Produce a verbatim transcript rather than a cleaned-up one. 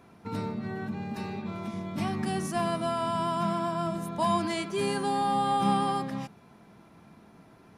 Я казала в понеділок.